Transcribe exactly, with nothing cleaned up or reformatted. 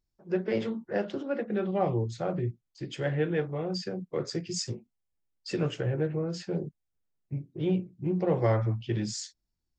Depende, é, tudo vai depender do valor, sabe? Se tiver relevância, pode ser que sim. Se não tiver relevância, im- improvável que eles